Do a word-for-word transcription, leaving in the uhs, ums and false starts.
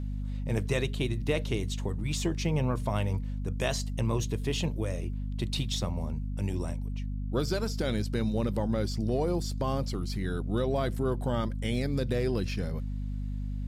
and have dedicated decades toward researching and refining the best and most efficient way to teach someone a new language. Rosetta Stone has been one of our most loyal sponsors here at Real Life, Real Crime and The Daily Show.